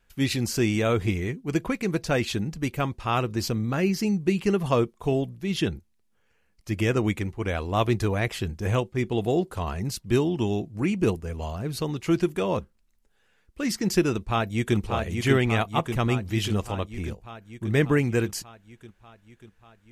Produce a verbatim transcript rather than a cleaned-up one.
Vision C E O here with a quick invitation to become part of this amazing beacon of hope called Vision. Together we can put our love into action to help people of all kinds build or rebuild their lives on the truth of God. Please consider the part you can play you during can part, our upcoming Visionathon appeal, remembering that it's